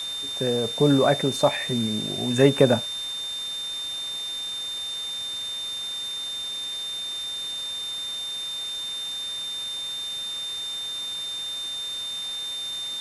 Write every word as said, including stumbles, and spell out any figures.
كله اكل صحي وزي كده.